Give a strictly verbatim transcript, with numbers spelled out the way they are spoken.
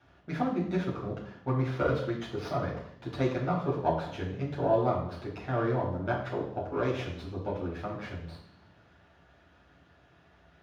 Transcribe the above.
We find it difficult when we first reach the summit to take enough of oxygen into our lungs to carry on the natural operations of the bodily functions.